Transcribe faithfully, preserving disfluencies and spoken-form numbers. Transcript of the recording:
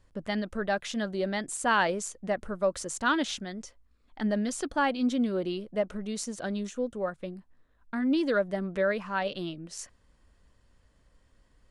But then the production of the immense size that provokes astonishment and the misapplied ingenuity that produces unusual dwarfing are neither of them very high aims.